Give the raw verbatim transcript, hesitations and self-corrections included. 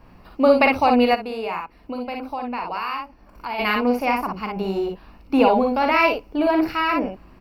มึงเป็นคนมีระเบียบมึงเป็นคนแบบว่าอะไรนะมนุษยสัมพันธ์ดีเดี๋ยวมึงก็ได้เลื่อนขั้น